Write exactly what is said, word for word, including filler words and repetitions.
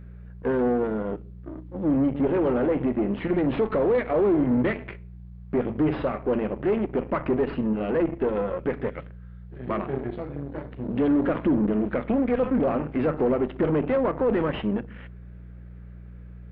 euh, ni tiré la legge di Sulmenso che ha un bec per bessa con aeroplani per pas che bessin la legge per terra. Voilà. Del cartoon, del cartoon che era più grande, esatto, la permetteva a co de macchine.